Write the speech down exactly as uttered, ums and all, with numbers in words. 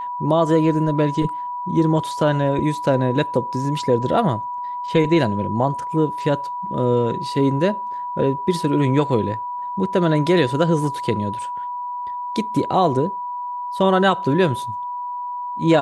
Mağazaya girdiğinde belki yirmi otuz tane yüz tane laptop dizilmişlerdir ama şey değil, hani böyle mantıklı fiyat e, şeyinde böyle bir sürü ürün yok öyle. Muhtemelen geliyorsa da hızlı tükeniyordur. Gitti aldı. Sonra ne yaptı biliyor musun?